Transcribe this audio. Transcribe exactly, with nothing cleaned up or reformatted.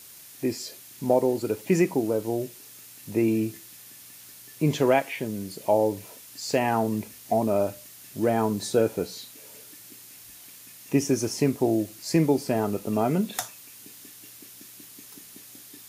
this models at a physical level the interactions of sound on a round surface. This is a simple cymbal sound at the moment.